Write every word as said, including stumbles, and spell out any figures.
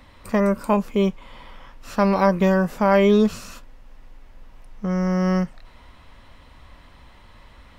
can copy some other files. Mm.